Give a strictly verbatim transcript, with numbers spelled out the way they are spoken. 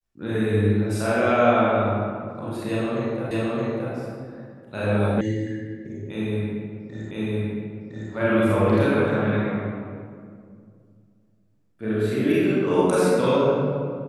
Eh, la saga, ¿cómo se llaman estas? La de los Avengers. Eh, eh, bueno, mi favorito es el Capitán América, pero, pero sí he visto todo, casi todas.